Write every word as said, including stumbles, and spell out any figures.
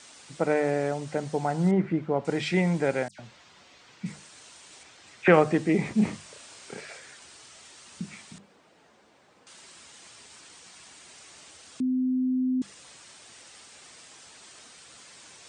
Sempre un tempo magnifico, a prescindere. Stereotipi.